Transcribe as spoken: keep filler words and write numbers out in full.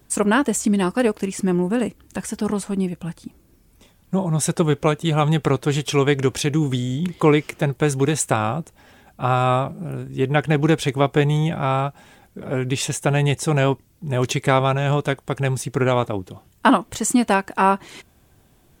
srovnáte s těmi náklady, o kterých jsme mluvili, tak se to rozhodně vyplatí. No ono se to vyplatí hlavně proto, že člověk dopředu ví, kolik ten pes bude stát a jednak nebude překvapený a když se stane něco neo, neočekávaného, tak pak nemusí prodávat auto. Ano, přesně tak a